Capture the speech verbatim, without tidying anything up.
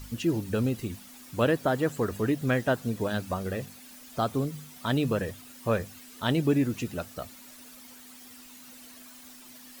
आमची उड्डमेथी, बरे ताजे फडफडीत मेळटात न्ही गोंयांत बांगडे, तातूंत आनी बरे, हय, आनी बरी रुचीक लागता.